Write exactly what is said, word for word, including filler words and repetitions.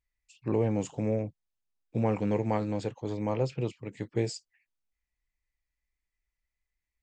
lo vemos como, como algo normal no hacer cosas malas, pero es porque pues